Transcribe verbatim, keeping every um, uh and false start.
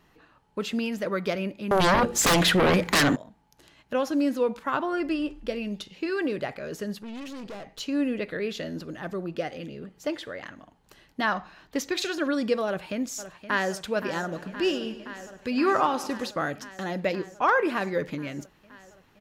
which means that we're getting a new sanctuary animal. It also means that we'll probably be getting two new decos, since we usually get two new decorations whenever we get a new sanctuary animal. Now, this picture doesn't really give a lot of hints as to what the animal could be, but you are all super smart, and I bet you already have your opinions.